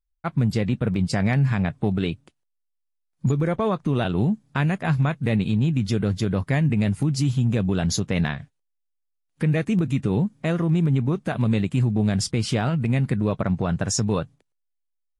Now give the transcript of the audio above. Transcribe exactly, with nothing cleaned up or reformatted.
menjadi perbincangan hangat publik. Beberapa waktu lalu, anak Ahmad Dhani ini dijodoh-jodohkan dengan Fuji hingga bulan Sutena. Kendati begitu, El Rumi menyebut tak memiliki hubungan spesial dengan kedua perempuan tersebut.